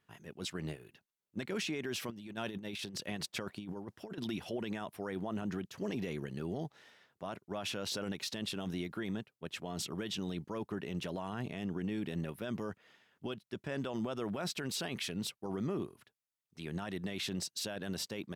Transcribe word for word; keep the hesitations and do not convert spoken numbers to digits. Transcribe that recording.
it was renewed. Negotiators from the United Nations and Turkey were reportedly holding out for a one hundred twenty day renewal, but Russia said an extension of the agreement, which was originally brokered in July and renewed in November, would depend on whether Western sanctions were removed. The United Nations said in a statement